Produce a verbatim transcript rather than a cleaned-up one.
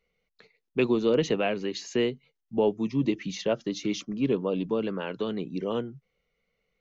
به گزارش ورزش سه با وجود پیشرفت چشمگیر والیبال مردان ایران